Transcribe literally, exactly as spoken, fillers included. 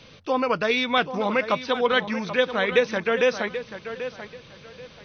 तो हमें बताइए मत, वो हमें कब से बोल रहा है Tuesday Friday Saturday Sunday Saturday Sunday